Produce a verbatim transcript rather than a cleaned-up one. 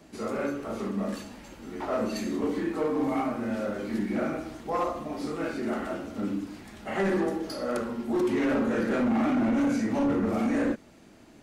تم إقامة سيول في كونه مع ليبيا وما وصلناش إلى حل بحيث ودي لو كان معنا ناس يمر بالعناية